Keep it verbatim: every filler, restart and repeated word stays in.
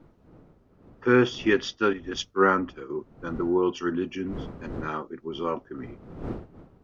First he had studied Esperanto, then the world's religions, and now it was alchemy.